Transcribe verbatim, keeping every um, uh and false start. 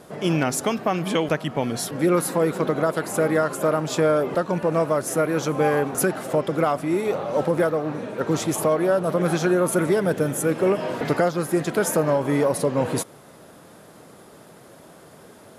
Inna, skąd pan wziął taki pomysł? W wielu swoich fotografiach, seriach staram się tak komponować serię, żeby cykl fotografii opowiadał jakąś historię, natomiast jeżeli rozerwiemy ten cykl, to każde zdjęcie też stanowi osobną historię.